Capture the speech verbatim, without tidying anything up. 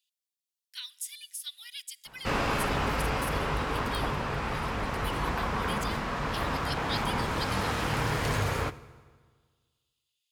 counselling ସମୟରେ ଯେତେବେଳେ